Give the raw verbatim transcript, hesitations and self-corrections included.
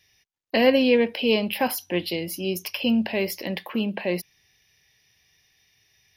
Early European truss bridges used king post and queen post.